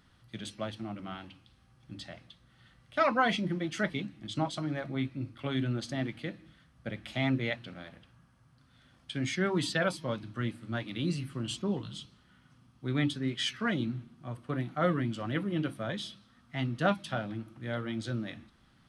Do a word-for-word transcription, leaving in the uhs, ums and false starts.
your displacement on demand intact. Calibration can be tricky. It's not something that we include in the standard kit, but it can be activated. To ensure we satisfied the brief of making it easy for installers, we went to the extreme of putting O-rings on every interface and dovetailing the O-rings in there.